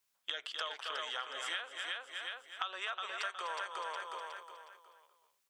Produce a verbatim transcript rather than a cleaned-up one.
jak i ta, o której ja mówię, ale ja bym tego...